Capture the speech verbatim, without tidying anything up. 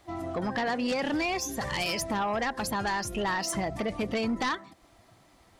Como cada viernes, a esta hora, pasadas las trece treinta,